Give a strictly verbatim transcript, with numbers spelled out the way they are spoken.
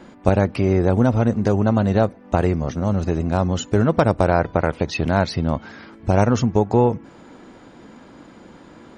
para que de alguna, de alguna manera paremos, ¿no? Nos detengamos, pero no para parar, para reflexionar, sino pararnos un poco